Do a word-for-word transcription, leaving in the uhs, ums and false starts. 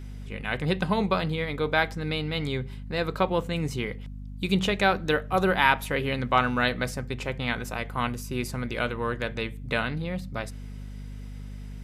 Here. Now I can hit the home button here and go back to the main menu, and they have a couple of things here. You can check out their other apps right here in the bottom right by simply checking out this icon to see some of the other work that they've done here. So by